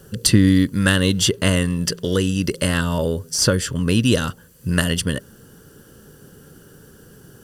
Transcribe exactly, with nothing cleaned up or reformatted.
to manage and lead our social media management